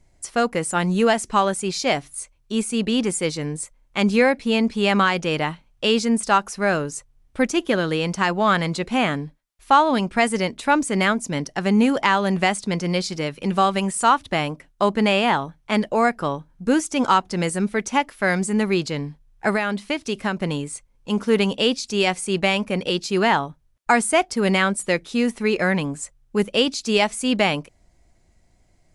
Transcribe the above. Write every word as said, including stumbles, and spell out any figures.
Focus on U S policy shifts, E C B decisions, and European P M I data. Asian stocks rose, particularly in Taiwan and Japan, following President Trump's announcement of a new A L investment initiative involving SoftBank, OpenAI, and Oracle, boosting optimism for tech firms in the region. Around fifty companies, including H D F C Bank and H U L, are set to announce their Q three earnings, with H D F C Bank